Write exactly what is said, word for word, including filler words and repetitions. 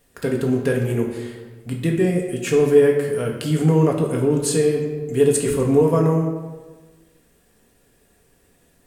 k tady tomu termínu. Kdyby člověk kývnul na tu evoluci vědecky formulovanou,